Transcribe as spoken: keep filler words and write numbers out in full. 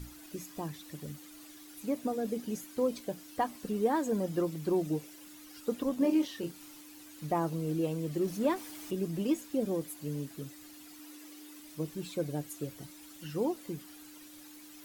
фисташковым. Цвет молодых листочков так привязаны друг к другу, что трудно решить, давние ли они друзья или близкие родственники. Вот еще два цвета – желтый